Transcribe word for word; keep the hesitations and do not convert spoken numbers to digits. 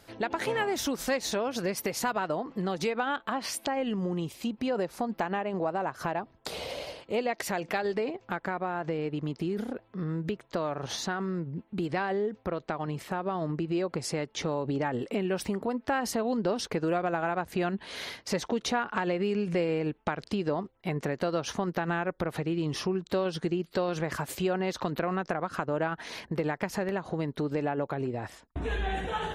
La página de sucesos de este sábado nos lleva hasta el municipio de Fontanar, en Guadalajara. El exalcalde acaba de dimitir. Víctor Sam Vidal protagonizaba un vídeo que se ha hecho viral. En los cincuenta segundos que duraba la grabación se escucha al edil del partido, Entre Todos Fontanar, proferir insultos, gritos, vejaciones contra una trabajadora de la Casa de la Juventud de la localidad.